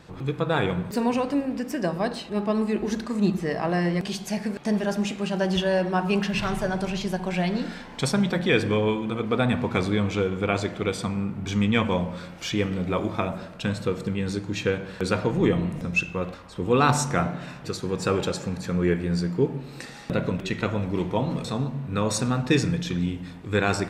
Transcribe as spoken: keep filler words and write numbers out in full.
Wypadają. Co może o tym decydować? No pan mówi użytkownicy, ale jakieś cechy ten wyraz musi posiadać, że ma większe szanse na to, że się zakorzeni? Czasami tak jest, bo nawet badania pokazują, że wyrazy, które są brzmieniowo przyjemne dla ucha, często w tym języku się zachowują. Na przykład słowo laska. To słowo cały czas funkcjonuje w języku. Taką ciekawą grupą są neosemantyzmy, czyli wyrazy,